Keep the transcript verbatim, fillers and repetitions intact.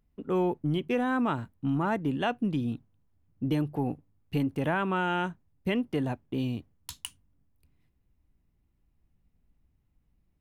ɗo nyiɓiraama maadi laɓndi nden ko pentiraama pente laɓɗe.